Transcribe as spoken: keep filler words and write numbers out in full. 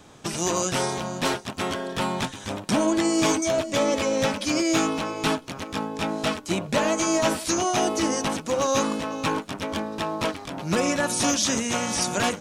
Пули не береги, тебя не осудит Бог. Мы на всю жизнь враги.